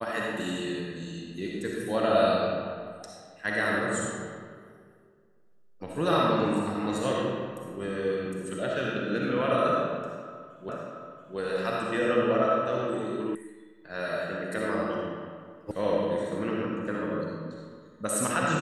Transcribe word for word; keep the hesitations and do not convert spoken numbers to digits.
واحد بي بي بيكتب في ورقة حاجة عن نفسه، المفروض عن عن مظهره، وفي الآخر بنلم الورق ده وحد بيقرا الورق ده ويقول آه، احنا بنتكلم عن الرجل. اه بيفهموا انه بنتكلم عن الرجل، بس ما حدش